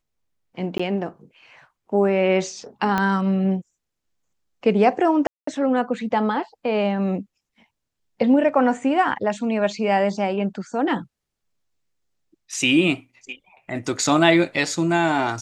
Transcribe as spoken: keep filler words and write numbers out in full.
entiendo. Pues am, quería preguntar solo una cosita más. Em, ¿es muy reconocida las universidades de ahí en tu zona? Sí, en Tucson hay- es una